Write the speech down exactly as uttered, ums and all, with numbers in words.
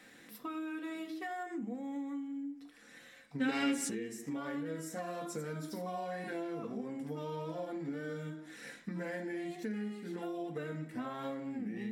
fröhlichem Mund. Das ist meines Herzens Freude und Wonne, wenn ich dich loben kann.